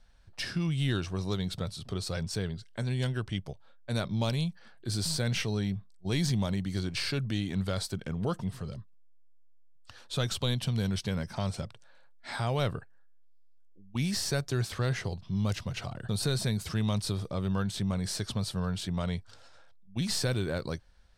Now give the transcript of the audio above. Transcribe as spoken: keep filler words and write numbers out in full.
two years worth of living expenses put aside in savings, and they're younger people. And that money is essentially lazy money because it should be invested and working for them. So I explained to them to understand that concept. However, we set their threshold much, much higher. So instead of saying three months of, of emergency money, six months of emergency money, we set it at like